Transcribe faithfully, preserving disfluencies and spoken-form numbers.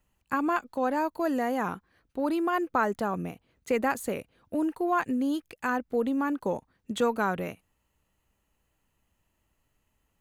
ᱟᱢᱟᱜ ᱠᱚᱨᱟᱣ ᱠᱚ ᱞᱟᱹᱭᱟ ᱯᱚᱨᱤᱢᱟᱱ ᱯᱟᱞᱴᱟᱣ ᱢᱮ ᱪᱮᱫᱟᱜ ᱥᱮ ᱩᱱᱠᱩᱣᱟᱜ ᱱᱤᱠ ᱟᱨ ᱯᱚᱨᱤᱢᱟᱱ ᱠᱚ ᱡᱚᱜᱟᱣ ᱨᱮ ᱾